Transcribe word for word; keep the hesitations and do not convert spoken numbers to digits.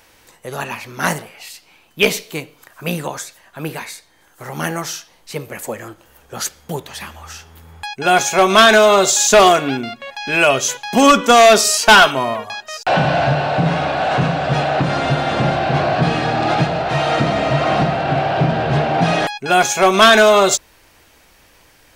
de todas las madres. Y es que, amigos, amigas, los romanos siempre fueron los putos amos. Los romanos son los putos amos. Los romanos